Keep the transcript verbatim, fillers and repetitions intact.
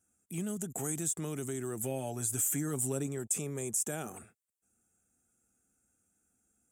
You know, the greatest motivator of all is the fear of letting your teammates down.